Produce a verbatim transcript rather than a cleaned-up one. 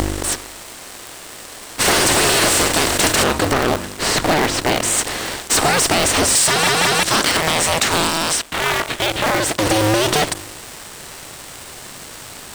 talk about Squarespace. Squarespace has so many fucking amazing tools. They make it